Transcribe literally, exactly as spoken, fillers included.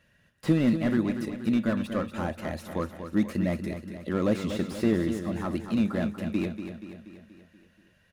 Tune in every week to Enneagram Restored Podcast for Reconnected, a relationship series on how the Enneagram can be a